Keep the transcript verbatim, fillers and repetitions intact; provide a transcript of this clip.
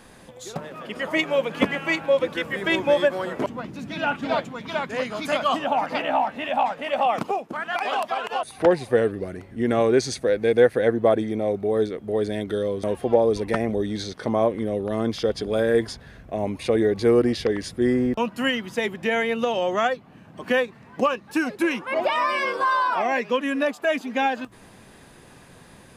Keep your feet moving, keep your feet moving, keep, keep your feet, feet moving. moving. Wait, just get it out your way, get out your way. Take off, hit it hard, hit it hard, hit it hard, hit it hard. Boom. Sports is for everybody. You know, this is for, they're there for everybody, you know, boys boys and girls. You know, football is a game where you just come out, you know, run, stretch your legs, um, show your agility, show your speed. On three, we say Vidarian Low, all right? Okay? One, two, three. Vidarian Low! All right, go to your next station, guys.